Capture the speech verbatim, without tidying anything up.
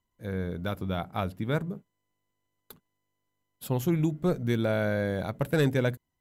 eh, dato da Altiverb. Sono solo i loop del, appartenenti alla